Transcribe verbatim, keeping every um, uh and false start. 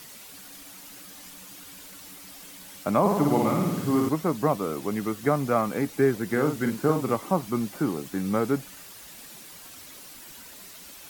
An older woman who was with her brother when he was gunned down eight days ago has been told that her husband too has been murdered.